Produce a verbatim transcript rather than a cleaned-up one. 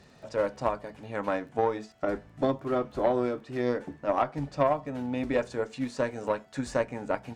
After I talk, I can hear my voice. I bump it up to all the way up to here. Now I can talk, and then maybe after a few seconds, like two seconds, I can